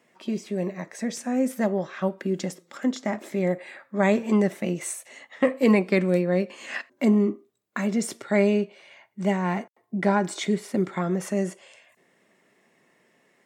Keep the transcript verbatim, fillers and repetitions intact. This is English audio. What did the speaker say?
you through an exercise that will help you just punch that fear right in the face in a good way, right? And I just pray that God's truths and promises